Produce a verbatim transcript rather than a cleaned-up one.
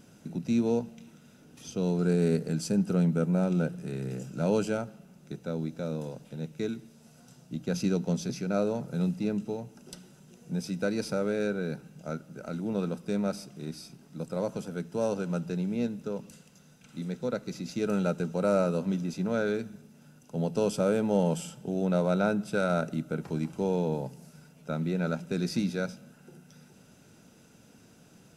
Ejecutivo sobre el centro invernal eh, La Olla, que está ubicado en Esquel y que ha sido concesionado en un tiempo. Necesitaría saber eh, al, algunos de los temas, es los trabajos efectuados de mantenimiento y mejoras que se hicieron en la temporada dos mil diecinueve. Como todos sabemos, hubo una avalancha y perjudicó también a las telesillas.